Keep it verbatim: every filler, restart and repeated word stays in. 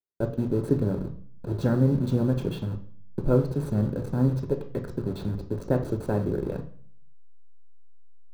a peoples ago, a German geometrician proposed to send a scientific expedition to the steppes of Siberia.